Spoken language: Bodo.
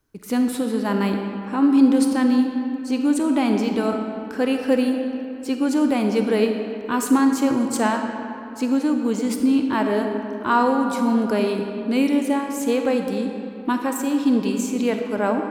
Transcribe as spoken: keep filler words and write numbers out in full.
जों सुजुजानाय हम हिंदुस्तानी जिगुजौ दाइनजिद', खरी खरी जिगुजौ दाइनजिब्रै, आसमान से ऊंचा जिगुजौ गुजिस्नि आरो आओ झूम गाए नैरोजा से बायदि माखासे हिन्दी सिरियालफोराव